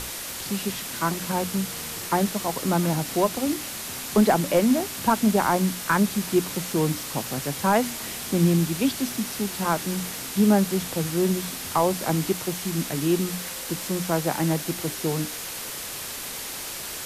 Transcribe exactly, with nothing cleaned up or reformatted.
psychische Krankheiten einfach auch immer mehr hervorbringt. Und am Ende packen wir einen Antidepressionskoffer. Das heißt, wir nehmen die wichtigsten Zutaten, wie man sich persönlich aus einem depressiven Erleben bzw. einer Depression